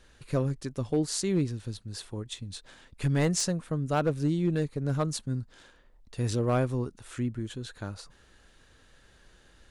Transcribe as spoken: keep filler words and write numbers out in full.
He collected the whole series of his misfortunes, commencing from that of the eunuch and the huntsman to his arrival at the freebooters' castle.